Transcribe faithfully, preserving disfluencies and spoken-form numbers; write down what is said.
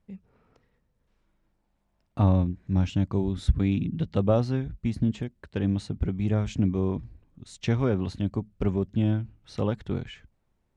A máš nějakou svoji databázi písniček, kterými se probíráš, nebo z čeho je vlastně jako prvotně selektuješ?